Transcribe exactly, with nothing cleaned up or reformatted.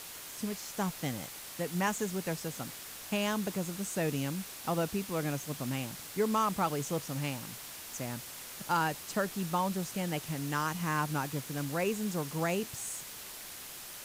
too much stuff in it that messes with their system. Ham because of the sodium, although people are going to slip them ham. Your mom probably slips them ham, Sam. Uh, turkey bones or skin they cannot have, not good for them. Raisins or grapes,